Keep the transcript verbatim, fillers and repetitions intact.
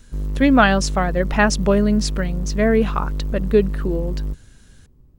Three miles farther, past Boiling Springs, very hot, but good cooled.